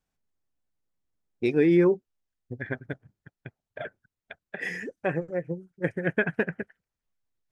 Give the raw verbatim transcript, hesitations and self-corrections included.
Nghĩ người yêu.